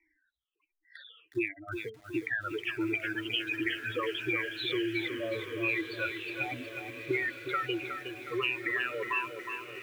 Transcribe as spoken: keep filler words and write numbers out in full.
Yeah, and I think you kind of true results there, so we can know it's starting around now.